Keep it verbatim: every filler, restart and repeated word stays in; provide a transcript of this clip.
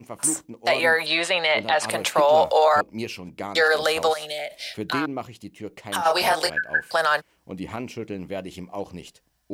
that you're using it as control or you're labeling it. Für den mache ich die Tür keinen Streich auf. Und die Hand schütteln werde ich ihm auch nicht.